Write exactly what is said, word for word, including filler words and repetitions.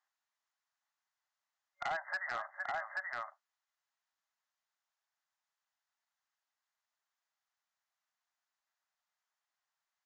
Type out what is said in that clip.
Ah, ¿en serio? Ah, ¿en serio?